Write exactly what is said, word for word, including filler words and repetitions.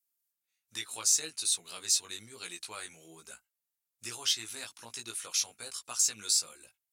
Des croix celtes sont gravées sur les murs et les toits émeraudes. Des rochers verts plantés de fleurs champêtres parsèment le sol.